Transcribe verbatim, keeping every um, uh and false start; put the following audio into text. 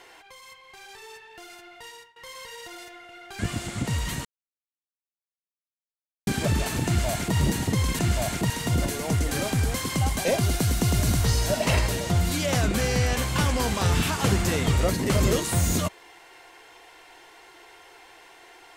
Yeah, man, I'm on my holiday.